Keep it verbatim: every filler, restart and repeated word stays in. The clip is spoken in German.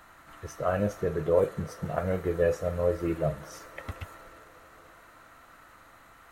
Ist eines der bedeutendsten Angelgewässer Neuseelands.